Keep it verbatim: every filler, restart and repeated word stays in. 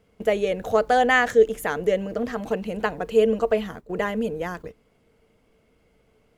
ใจเย็นควอเตอร์หน้าคืออีกสามเดือนมึงต้องทำคอนเทนต์ต่างประเทศมึงก็ไปหากูได้ไม่เห็นยากเลย